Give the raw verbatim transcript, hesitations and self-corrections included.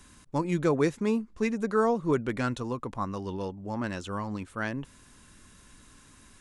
"Won't you go with me?" pleaded the girl, who had begun to look upon the little old woman as her only friend.